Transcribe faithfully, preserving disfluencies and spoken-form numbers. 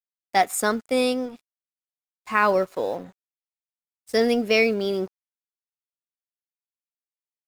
that something powerful, something very meaningful